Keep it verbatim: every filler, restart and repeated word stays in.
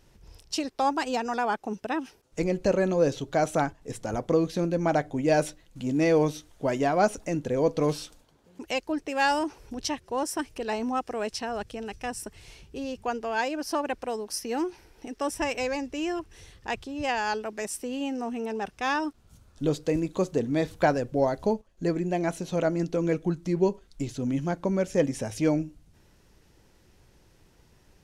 Chil toma y ya no la va a comprar. En el terreno de su casa está la producción de maracuyás, guineos, guayabas, entre otros. He cultivado muchas cosas que las hemos aprovechado aquí en la casa y cuando hay sobreproducción, entonces he vendido aquí a los vecinos en el mercado. Los técnicos del MEFCA de Boaco le brindan asesoramiento en el cultivo y su misma comercialización.